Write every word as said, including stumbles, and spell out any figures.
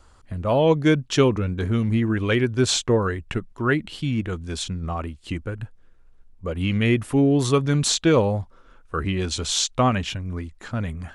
And all good children to whom he related this story took great heed of this naughty Cupid. But he made fools of them still, for he is astonishingly cunning.